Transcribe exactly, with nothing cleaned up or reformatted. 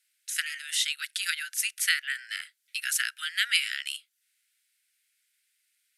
Felelősség vagy kihagyott zicser lenne, igazából nem élni.